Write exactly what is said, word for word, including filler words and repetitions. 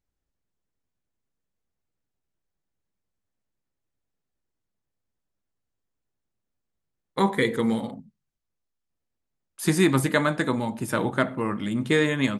Ok, como... Sí, sí, básicamente como quizá buscar por LinkedIn y